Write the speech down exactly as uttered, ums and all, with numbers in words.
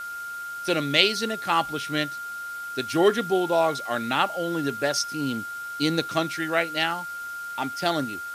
It's an amazing accomplishment. The Georgia Bulldogs are not only the best team in the country right now, I'm telling you,